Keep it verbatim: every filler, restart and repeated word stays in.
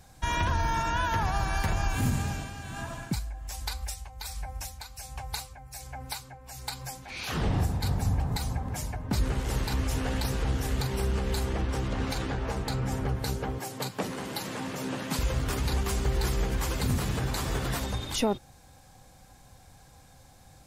Черт.